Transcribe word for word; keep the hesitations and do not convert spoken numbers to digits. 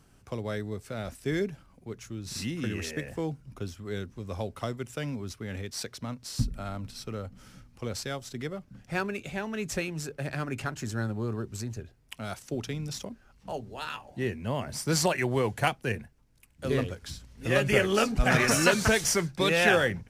pull away with uh, third, which was yeah. pretty respectful, because with the whole COVID thing, it was we only had six months um, to sort of pull ourselves together. How many how many teams, how many countries around the world are represented? Uh, fourteen this time. Oh, wow. Yeah, nice. This is like your World Cup then. Olympics. Yeah, yeah Olympics. the Olympics. The Olympics of butchering.